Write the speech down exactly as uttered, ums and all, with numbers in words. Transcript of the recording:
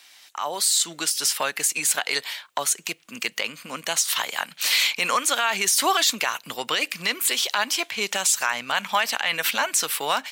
Auszuges des Volkes Israel aus Ägypten gedenken und das feiern. In unserer historischen Gartenrubrik nimmt sich Antje Peters-Reimann heute eine Pflanze vor,